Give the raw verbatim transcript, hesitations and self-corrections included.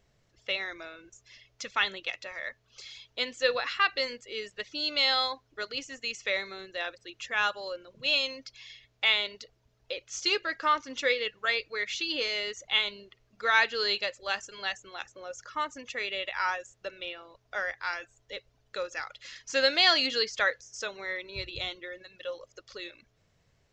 pheromones to finally get to her. And so what happens is the female releases these pheromones. They obviously travel in the wind, and it's super concentrated right where she is, and gradually gets less and less and less and less concentrated as the male, or as it goes out. So the male usually starts somewhere near the end or in the middle of the plume.